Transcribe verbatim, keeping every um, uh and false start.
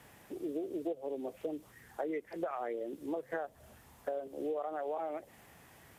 ugu ugu horumarsan ayay ka dhacayeen marka waana waana